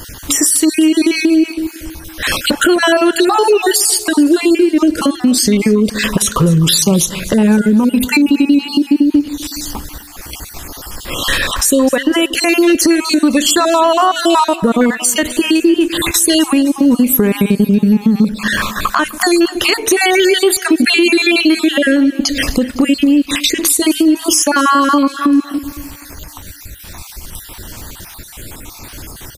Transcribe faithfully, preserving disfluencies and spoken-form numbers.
to see. A cloud over the wheel concealed, as close as air might be. So when they came to the shore, said he, say we refrain. I think it is convenient that we should sing a song.